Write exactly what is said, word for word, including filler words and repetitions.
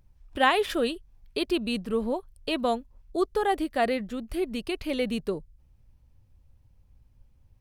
প্রায়শই এটি বিদ্রোহ এবং উত্তরাধিকারের যুদ্ধের দিকে ঠেলে দিত।